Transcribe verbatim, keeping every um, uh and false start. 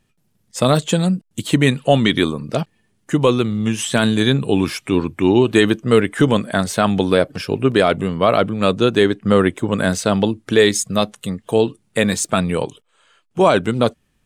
Sanatçının iki bin on bir yılında Kübalı müzisyenlerin oluşturduğu David Murray Cuban Ensemble'la yapmış olduğu bir albüm var. Albümün adı David Murray Cuban Ensemble Plays Nat King Cole en Español. Bu albüm Nat